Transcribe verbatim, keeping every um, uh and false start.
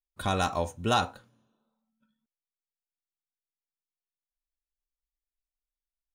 color of black.